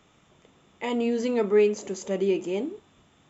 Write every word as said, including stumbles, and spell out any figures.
and using your brains to study again